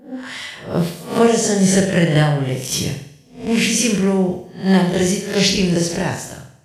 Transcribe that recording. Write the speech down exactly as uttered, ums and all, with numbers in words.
fără să ni se predea o lecție. Pur și simplu ne-am trezit că știm despre asta.